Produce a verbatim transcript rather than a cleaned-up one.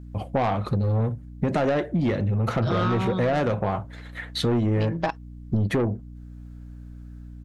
画可能因为大家一眼就能看出来那是 A I 的画，所以你就